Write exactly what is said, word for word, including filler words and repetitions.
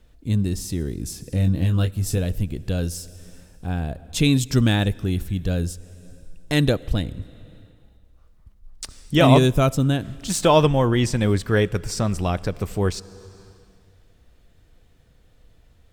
in this series. And and like you said, I think it does uh, change dramatically if he does end up playing. Yeah. Any all, other thoughts on that? Just all the more reason it was great that the Suns locked up the four